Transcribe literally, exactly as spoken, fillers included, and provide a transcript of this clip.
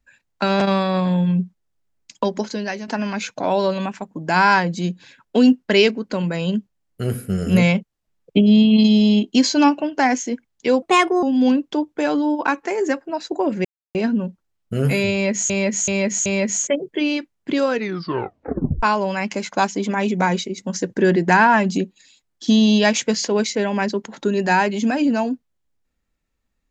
ahn, a oportunidade de entrar numa escola, numa faculdade, um emprego também, Uhum. né? E isso não acontece. Eu pego muito pelo, até exemplo, nosso governo. Uhum. É, é, é, é, sempre prioriza. Falam, né, que as classes mais baixas vão ser prioridade, que as pessoas terão mais oportunidades, mas não.